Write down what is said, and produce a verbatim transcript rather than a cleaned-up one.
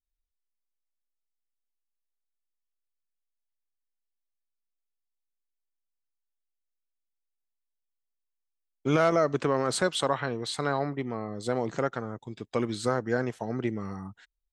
لا لا، بتبقى مأساة بصراحة يعني. بس أنا عمري ما، زي ما قلت لك، أنا كنت الطالب الذهب يعني، فعمري ما